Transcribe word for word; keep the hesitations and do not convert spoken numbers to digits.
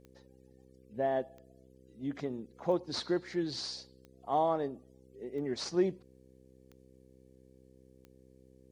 that you can quote the scriptures on in, in your sleep.